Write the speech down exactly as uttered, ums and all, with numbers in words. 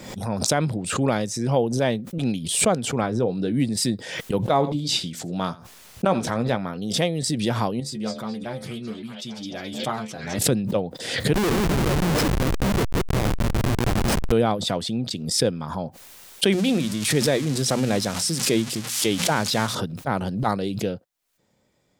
占卜出来之后，在命理算出来之后，我们的运势有高低起伏嘛。那我们常常讲嘛，你现在运势比较好，运势比较高，你当然可以努力积极来发展、来奋斗。可是都要小心谨慎嘛，吼。所以命理的确在运势上面来讲，是给给给大家很大的、很大的一个